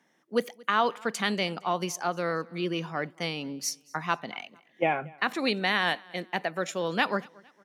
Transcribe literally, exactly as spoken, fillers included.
without pretending all these other really hard things are happening. Yeah. After we met in, at that virtual network,